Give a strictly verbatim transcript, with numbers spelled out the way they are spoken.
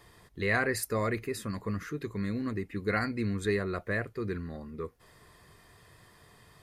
Le aree storiche sono conosciute come uno dei più grandi musei all'aperto del mondo.